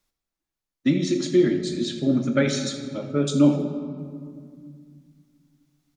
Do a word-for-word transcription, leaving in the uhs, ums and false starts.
These experiences formed the basis of her first novel.